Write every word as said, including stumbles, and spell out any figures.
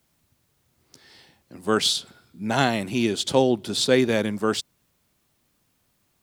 In verse nine, he is told to say that in verse